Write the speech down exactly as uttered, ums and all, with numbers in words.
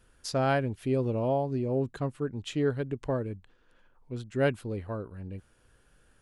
Sighed and feel that all the old comfort and cheer had departed was dreadfully heartrending.